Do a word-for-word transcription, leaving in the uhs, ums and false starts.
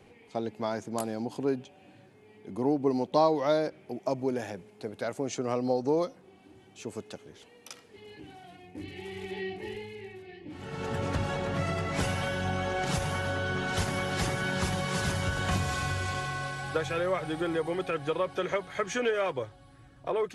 خليك معي ثمانية مخرج. جروب المطاوعة وأبو لهب، تبي تعرفون شنو هالموضوع؟ شوفوا التقرير. داش علي واحد يقول لي ابو متعب جربت الحب؟ حب شنو يابا؟ الله